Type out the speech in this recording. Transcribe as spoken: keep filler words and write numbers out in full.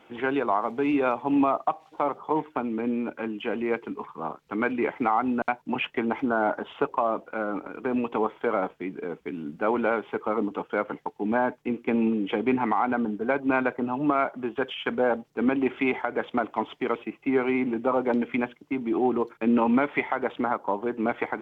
الجالية العربية هم أكثر خوفا من الجاليات الأخرى. تملي إحنا عنا مشكل، نحن الثقة غير متوفرة في في الدولة، الثقة غير متوفرة في الحكومات، يمكن جايبينها معنا من بلادنا، لكن هم بالذات الشباب تملي في حاجة اسمها الكونسبيراسي ثيوري، لدرجة إن في ناس كتير بيقولوا إنه ما في حاجة اسمها كوفيد، ما في حاجة